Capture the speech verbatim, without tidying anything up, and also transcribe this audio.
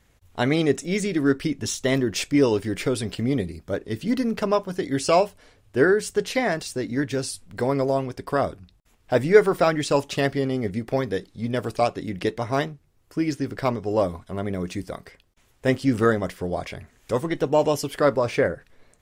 I mean, it's easy to repeat the standard spiel of your chosen community, but if you didn't come up with it yourself, there's the chance that you're just going along with the crowd. Have you ever found yourself championing a viewpoint that you never thought that you'd get behind? Please leave a comment below and let me know what you think. Thank you very much for watching. Don't forget to blah blah subscribe blah share.